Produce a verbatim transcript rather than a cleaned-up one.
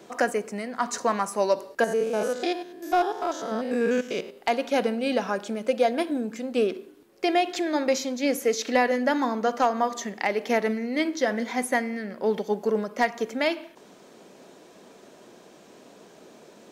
Qəzetinin açıqlaması olub. Qəzet yazır ki, Əli Kərimli ilə hakimiyyətə gəlmək mümkün deyil. Demək, iki min on beşinci il seçkilərində mandat almaq üçün Əli Kərimlinin Cəmil Həsənlinin olduğu qurumu tərk etmək